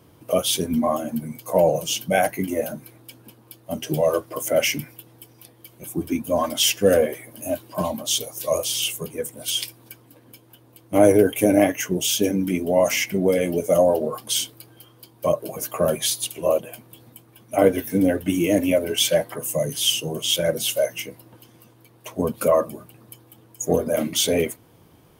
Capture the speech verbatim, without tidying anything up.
us in mind and call us back again unto our profession, if we be gone astray, and promiseth us forgiveness. Neither can actual sin be washed away with our works, but with Christ's blood. Neither can there be any other sacrifice or satisfaction toward Godward for them, save